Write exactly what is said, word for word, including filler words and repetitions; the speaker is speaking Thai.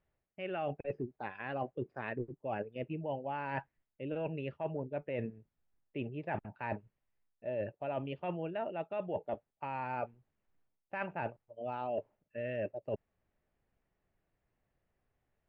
ให้ลองไปศึกษาลองปรึกษาดูก่อนอย่างเงี้ยพี่มองว่าในโลกนี้ข้อมูลก็เป็นสิ่งที่สำคัญเออพอเรามีข้อมูลแล้วเราก็บวกกับความสร้างสรรค์ของเราเออผสม